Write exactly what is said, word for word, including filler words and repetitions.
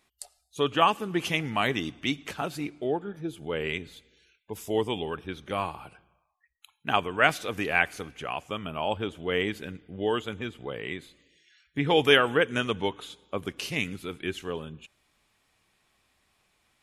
So Jotham became mighty because he ordered his ways before the Lord his God. Now the rest of the acts of Jotham and all his ways and wars and his ways, behold, they are written in the books of the kings of Israel and Judah.